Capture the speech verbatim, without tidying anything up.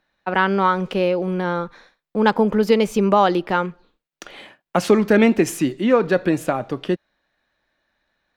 avranno anche un, una conclusione simbolica. Assolutamente sì. Io ho già pensato che